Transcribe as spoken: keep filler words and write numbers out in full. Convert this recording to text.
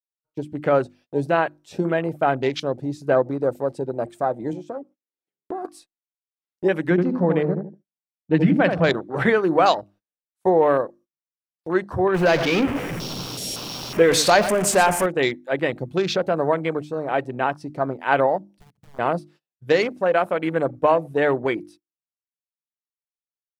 just because there's not too many foundational pieces that will be there for, let's say, the next five years or so. But you have a good D coordinator. The defense played really well for three quarters of that game. They were stifling Stafford. They, again, completely shut down the run game, which is something I did not see coming at all, to be honest. They played, I thought, even above their weight.